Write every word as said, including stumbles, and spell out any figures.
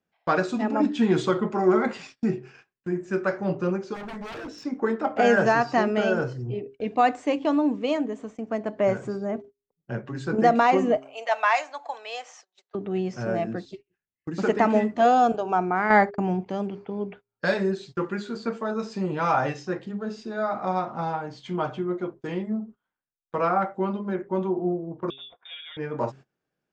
Parece tudo É uma bonitinho, só que o problema é que você está contando que você vai vender cinquenta peças, cem Exatamente. peças. E e pode ser que eu não venda essas cinquenta peças, né. É, por isso você Ainda tem que mais todo ainda mais no começo de tudo isso, É né, isso. porque Por isso você você está tem que montando uma marca, montando tudo. É isso, então por isso você faz assim: "Ah, esse aqui vai ser a a a estimativa que eu tenho pra quando o mer quando o o produto